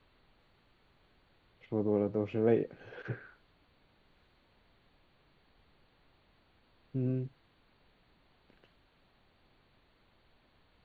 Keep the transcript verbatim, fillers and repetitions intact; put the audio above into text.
说多了都是泪。嗯。